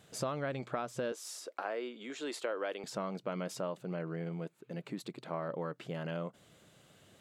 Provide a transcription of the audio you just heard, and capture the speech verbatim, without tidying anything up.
Songwriting process, I usually start writing songs by myself in my room with an acoustic guitar or a piano.